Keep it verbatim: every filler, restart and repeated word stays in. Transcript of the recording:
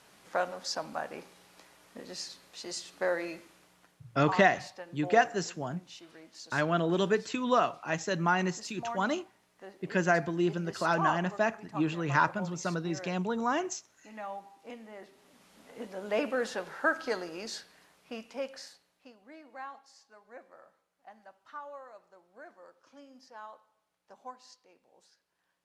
in front of somebody. It just, she's very okay. You get this one. I went a little bit too low. I said minus two twenty because I believe in the Cloud nine effect that usually happens with some of these gambling lines. You know, in the, in the labors of Hercules, he takes, he reroutes the river, and the power of the river cleans out the horse stables.